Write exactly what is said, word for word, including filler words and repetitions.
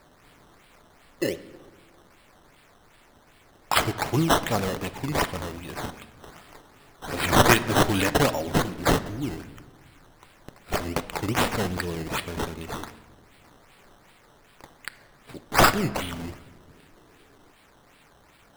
Ach, eine Kunstgalerie, eine Kunstgalerie ist es. Also ich würde eine Toilette auf und einen Stuhl. Das nicht Kunst sein soll, ich weiß ja nicht. Wo ist denn die?